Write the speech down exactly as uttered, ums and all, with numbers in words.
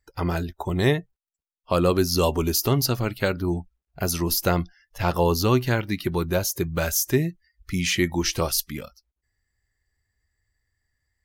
عمل کنه، حالا به زابلستان سفر کرده و از رستم تقاضا کرده که با دست بسته پیش گشتاسپ بیاد.